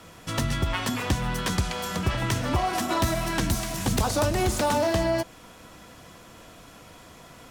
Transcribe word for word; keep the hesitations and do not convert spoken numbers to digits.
Masonisa, eh.